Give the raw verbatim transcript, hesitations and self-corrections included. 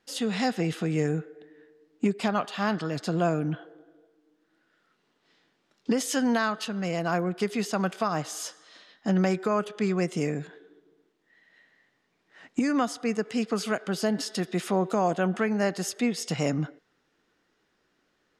It's too heavy for you. You cannot handle it alone. Listen now to me, and I will give you some advice, and may God be with you. You must be the people's representative before God and bring their disputes to him.